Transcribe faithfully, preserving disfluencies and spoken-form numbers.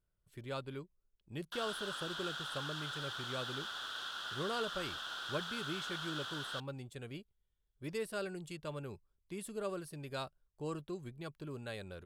ఫిర్యాదులు, నిత్యావసర సరకులకు సంబంధించిన ఫిర్యాదులు, రుణాలపై వడ్డీ రీషెడ్యూలుకు సంబంధించినవి, విదేశాల నుంచి తమను తీసుకురావలసిందిగా కోరుతూ విజ్ఞప్తులు ఉన్నాయన్నారు.